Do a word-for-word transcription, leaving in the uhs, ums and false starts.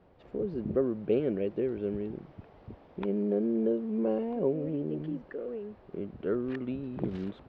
There's a rubber band right there for some reason. And none of my own. Where do you think he's going? It's early and